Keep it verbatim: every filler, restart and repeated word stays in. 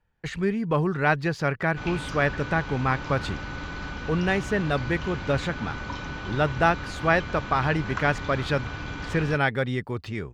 कश्मीरी बहुल राज्य सरकारको स्वायत्तताको मागपछि उन्नाइस सय नब्बेको दशकमा लद्दाख स्वायत्त पाहाडी विकास परिषद सिर्जना गरिएको थियो।